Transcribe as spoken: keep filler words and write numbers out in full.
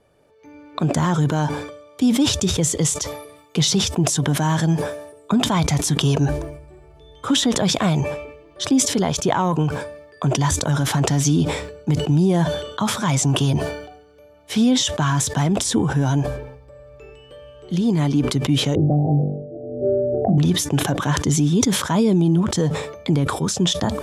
und darüber, wie wichtig es ist, Geschichten zu bewahren und weiterzugeben. Kuschelt euch ein, schließt vielleicht die Augen und lasst eure Fantasie mit mir auf Reisen gehen. Viel Spaß beim Zuhören. Lina liebte Bücher. Am liebsten verbrachte sie jede freie Minute in der großen Stadt